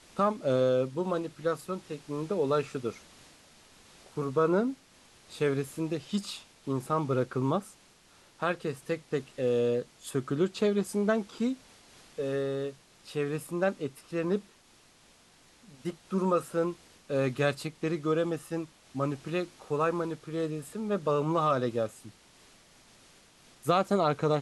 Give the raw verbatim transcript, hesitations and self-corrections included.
Tam e, bu manipülasyon tekniğinde olay şudur. Kurbanın çevresinde hiç insan bırakılmaz. Herkes tek tek e, sökülür çevresinden ki e, çevresinden etkilenip dik durmasın, e, gerçekleri göremesin, manipüle kolay manipüle edilsin ve bağımlı hale gelsin. Zaten arkadaş